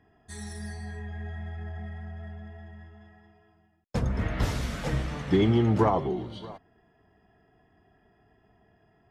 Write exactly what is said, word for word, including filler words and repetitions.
Damien Bravos.